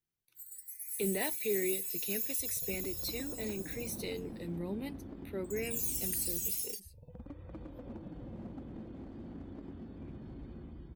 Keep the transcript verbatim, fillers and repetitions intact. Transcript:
In that period, the campus expanded to and increased in enrollment, programs, and services.